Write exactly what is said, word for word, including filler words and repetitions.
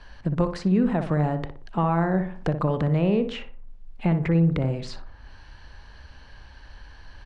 The books you have read are The Golden Age and Dream Days.